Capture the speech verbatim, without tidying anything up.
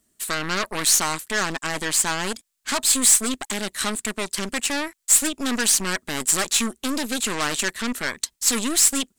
Firmer or softer on either side? Helps you sleep at a comfortable temperature? Sleep Number smart beds let you individualize your comfort, so you sleep